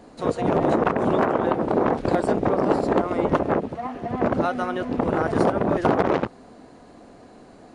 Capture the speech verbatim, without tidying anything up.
Son seguido los Tarzan Process será ahí. Cada tamaño con la gestión puede